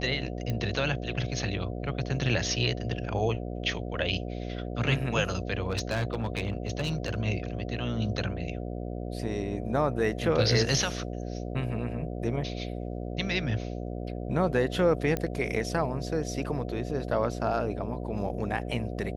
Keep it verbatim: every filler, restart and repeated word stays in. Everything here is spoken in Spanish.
entre, entre todas las películas que salió. Creo que está entre las siete, entre las ocho, por ahí. No recuerdo, uh-huh. pero está como que está en intermedio, lo metieron en intermedio. Sí, no, de hecho... Entonces, es... esa... F... Uh-huh. Dime. Dime, dime. No, de hecho, fíjate que esa once, sí, como tú dices, está basada, digamos, como una entre